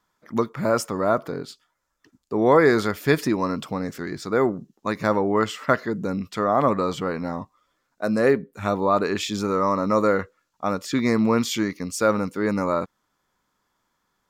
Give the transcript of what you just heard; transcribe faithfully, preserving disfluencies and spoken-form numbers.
look past the Raptors. The Warriors are fifty-one and twenty-three, so they're like have a worse record than Toronto does right now, and they have a lot of issues of their own. I know they're on a two-game win streak and seven and three in their last.